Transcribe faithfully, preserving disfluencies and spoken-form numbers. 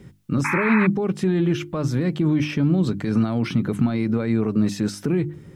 Настроение портили лишь позвякивающая музыка из наушников моей двоюродной сестры